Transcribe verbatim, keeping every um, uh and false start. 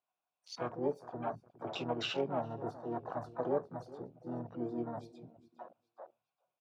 Соответственно, причина решения недостает транспарентности и инклюзивности.